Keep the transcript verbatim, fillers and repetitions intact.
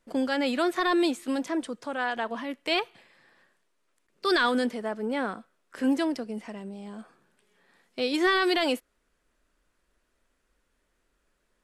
공간에 이런 사람이 있으면 참 좋더라라고 할 때 또 나오는 대답은요, 긍정적인 사람이에요. 이 사람이랑